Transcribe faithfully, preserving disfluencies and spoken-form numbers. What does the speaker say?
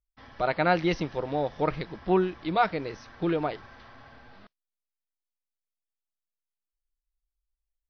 Para Canal diez informó Jorge Cupul, imágenes Julio May.